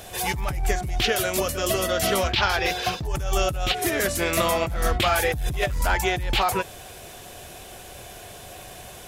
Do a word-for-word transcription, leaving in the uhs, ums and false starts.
You might catch me chillin' with a little short hottie, with a little piercing on her body. Yes, I get it poppin'.